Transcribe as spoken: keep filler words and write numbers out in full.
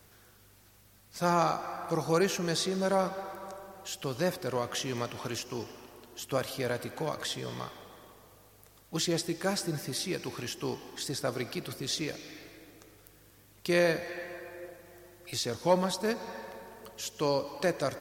Θα προχωρήσουμε σήμερα στο δεύτερο αξίωμα του Χριστού, στο αρχιερατικό αξίωμα, ουσιαστικά στην θυσία του Χριστού, στη σταυρική του θυσία, και εισερχόμαστε στο τέταρτο